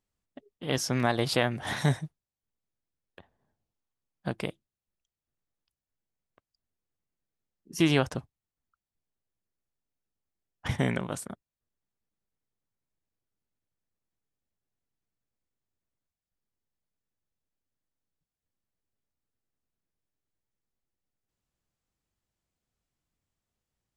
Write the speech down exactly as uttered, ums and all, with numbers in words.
Es una leyenda. Ok. Sí, sí, vas tú. No pasa nada.